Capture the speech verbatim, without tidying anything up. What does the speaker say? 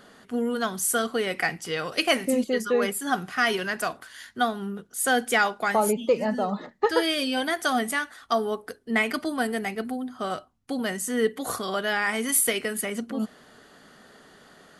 步入那种社会的感觉。我一开始进对去的时候，我也对对是很怕有那种那种社交关系，，politic 就是那种，对，有那种很像哦，我跟哪一个部门跟哪一个不合部门是不合的啊，还是谁跟谁是不合。嗯